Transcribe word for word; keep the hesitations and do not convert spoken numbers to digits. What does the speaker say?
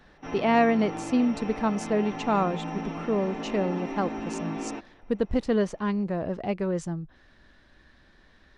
The air in it seemed to become slowly charged with the cruel chill of helplessness, with the pitiless anger of egoism.